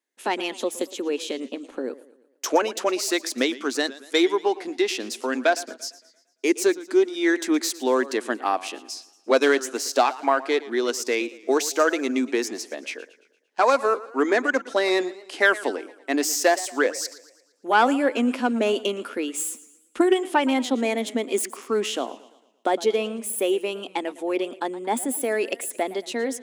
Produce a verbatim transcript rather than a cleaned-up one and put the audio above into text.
financial situation improve. twenty twenty-six may present favorable conditions for investments. It's a good year to explore different options, whether it's the stock market, real estate, or starting a new business venture. However, remember to plan carefully and assess risks. While your income may increase, prudent financial management is crucial. Budgeting, saving, and avoiding unnecessary expenditures